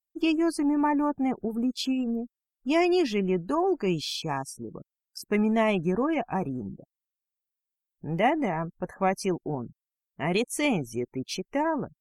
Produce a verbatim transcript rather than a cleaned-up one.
ее за мимолетное увлечение, и они жили долго и счастливо, вспоминая героя Оринда. «Да-да», — подхватил он, — «а рецензии ты читала?